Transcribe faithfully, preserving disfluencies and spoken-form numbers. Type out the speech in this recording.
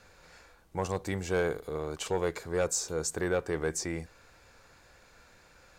Možno tým, že človek viac strieda tie veci,